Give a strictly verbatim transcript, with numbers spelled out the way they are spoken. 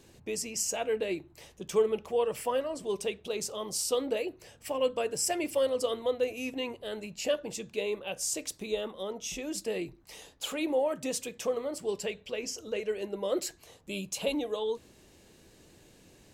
Busy Saturday. The tournament quarter-finals will take place on Sunday, followed by the semi-finals on Monday evening and the championship game at six p.m. on Tuesday. Three more district tournaments will take place later in the month. The ten-year-old